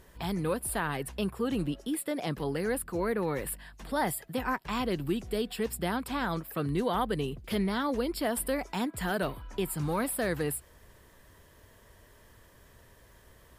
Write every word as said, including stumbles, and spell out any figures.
and north sides, including the Eastern and Polaris corridors. Plus, there are added weekday trips downtown from New Albany, Canal Winchester, and Tuttle. It's more service,